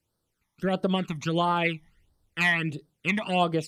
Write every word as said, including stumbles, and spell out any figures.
throughout the month of July and into August.